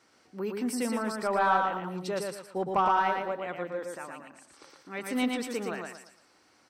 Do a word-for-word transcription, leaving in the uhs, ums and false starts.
We, we consumers go out and we just will buy whatever they're selling us. All right, it's an interesting list.